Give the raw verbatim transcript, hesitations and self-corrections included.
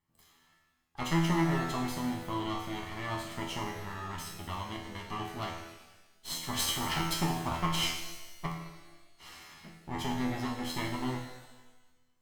After showing her its own study in Philadelphia, Annie also tried showing her Arrested Development, and they both, like, stressed her out to watch. Which I think is understandable.